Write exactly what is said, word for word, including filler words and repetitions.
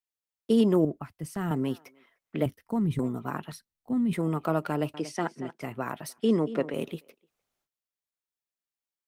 I nu att det saamit blet komissiona vaaras. Komissiona kalkaa lehki säännöt vaaras. I nu pepelit.